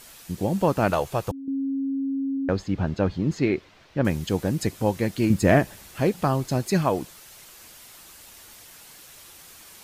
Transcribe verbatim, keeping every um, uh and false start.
廣播大樓發動有視頻就顯示，一名做緊直播嘅記者喺爆炸之後